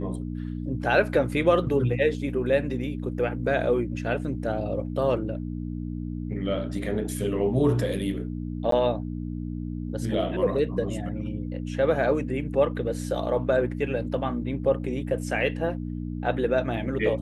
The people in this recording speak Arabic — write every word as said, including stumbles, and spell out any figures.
انت عارف كان في برضه اللي هي جيرولاند دي كنت بحبها قوي، مش عارف انت رحتها ولا لا؟ لا دي كانت في العبور تقريبا. اه بس كانت لا ما حلوه جدا رحتهاش ده. يعني، شبه قوي دريم بارك بس اقرب بقى بكتير، لان طبعا دريم بارك دي كانت ساعتها قبل بقى ما يعملوا